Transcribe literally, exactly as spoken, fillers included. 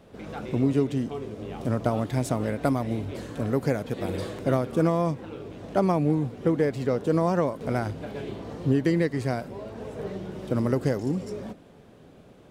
ဘုံမှုရုပ်ထိကျွန်တော်တာဝန်ထမ်းဆောင်ခဲ့တဲ့တက်မှမှုကျွန်တော်လုပ်ခဲ့တာဖြစ်ပါတယ်အဲ့တော့ကျွန်တော်တက်မှမှုလုပ်တဲ့အထိတော့ကျွန်တော်ကတော့ဟလာမြေသိမ်းတဲ့ကိစ္စကျွန်တော်မလုပ်ခဲ့ဘူး